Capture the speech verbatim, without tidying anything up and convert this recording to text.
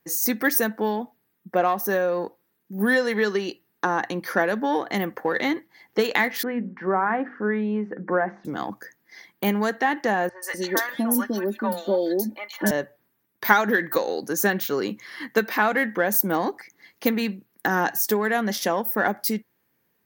super simple, but also really, really uh, incredible and important. They actually dry freeze breast milk. And what that does is it turns the liquid gold into powdered gold, essentially. The powdered breast milk can be uh, stored on the shelf for up to